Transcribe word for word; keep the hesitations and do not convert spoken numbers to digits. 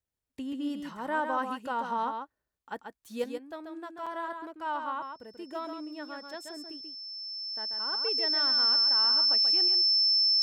टीवी-धारावाहिकाः अत्यन्तं नकारात्मकाः प्रतिगामिन्यः च सन्ति, तथापि जनाः ताः पश्यन्ति।